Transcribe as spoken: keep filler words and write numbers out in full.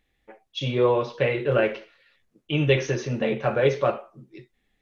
geospace, like indexes in database, but it,